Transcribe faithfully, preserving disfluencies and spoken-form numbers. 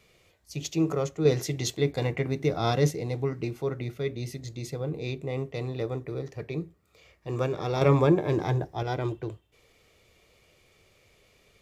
sixteen cross two L C D display connected with the R S enabled D four, D five, D six, D seven, eight, nine, ten, eleven, twelve, thirteen, and one alarm one and an alarm two.